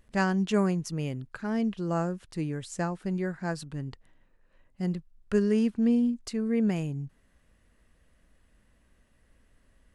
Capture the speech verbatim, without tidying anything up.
Don joins me in kind love to yourself and your husband, and believe me to remain,